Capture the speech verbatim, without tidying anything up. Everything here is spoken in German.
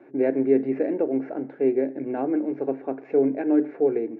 werden wir diese Änderungsanträge im Namen unserer Fraktion erneut vorlegen.